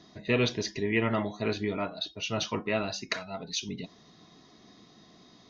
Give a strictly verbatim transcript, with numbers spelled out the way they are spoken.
oficiales describieron a mujeres violadas, personas golpeadas y cadáveres humillados.